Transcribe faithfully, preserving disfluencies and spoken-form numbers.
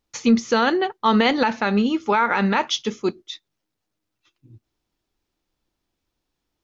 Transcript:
Simpson emmène la famille voir un match de foot.